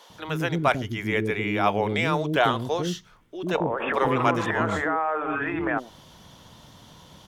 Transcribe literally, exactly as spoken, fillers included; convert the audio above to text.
Δεν, δεν υπάρχει και ιδιαίτερη αγωνία, ούτε άγχος, ούτε προβληματισμός.